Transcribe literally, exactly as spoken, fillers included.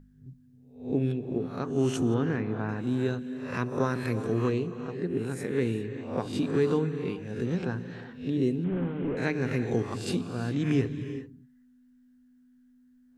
cùng của các vua chúa này và đi uh, tham quan thành phố Huế. Tiếp đến là sẽ về Quảng Trị quê tôi để uh, thứ nhất là đi đến uh, danh là thành cổ Quảng Trị và đi biển.